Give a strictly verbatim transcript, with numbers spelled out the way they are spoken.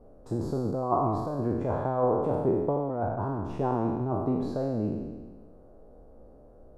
Tinsandar, Sandra Chahal, Jafit Bumrah, Ahmad Shami, Navdeep Saini.